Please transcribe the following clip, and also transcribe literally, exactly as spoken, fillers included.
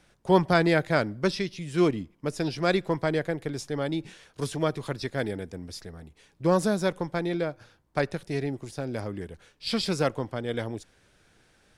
کۆمپانیاکان بەشێکی زۆری مەسەن ژماری کۆمپانیاکان کە لە سلێمانی ڕسومات و خەرجەکانیان ئەدەن بە سلێمانی دوانزە هەزار کۆمپانیا لە پایتەختی هەرێمی کوردستان لە هەولێرە شەش هەزار کۆمپانیا لە هەموو